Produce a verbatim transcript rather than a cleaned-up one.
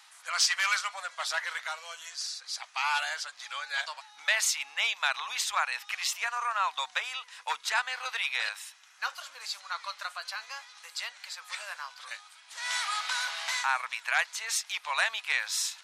De les Cibeles no podem passar, que Ricardo allí se para, eh, s'enginolla. Eh? Messi, Neymar, Luis Suárez, Cristiano Ronaldo, Bale o James Rodríguez. Nosaltres mereixem una contrafatxanga de gent que se'n fora de nosaltres. Eh. Arbitratges i polèmiques.